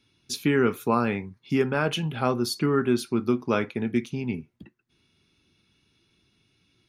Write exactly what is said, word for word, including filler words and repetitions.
his fear of flying, he imagined how the stewardess would look like in a bikini.